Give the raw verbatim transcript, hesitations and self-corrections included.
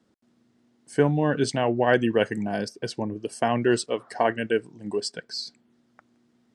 Fillmore is now widely recognized as one of the founders of cognitive linguistics.